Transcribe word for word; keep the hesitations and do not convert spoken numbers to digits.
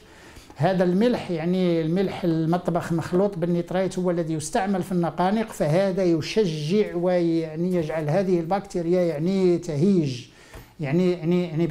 هذا الملح يعني الملح المطبخ مخلوط بالنيتريت هو الذي يستعمل في النقانق، فهذا يشجع ويعني يجعل هذه البكتيريا يعني تهيج يعني يعني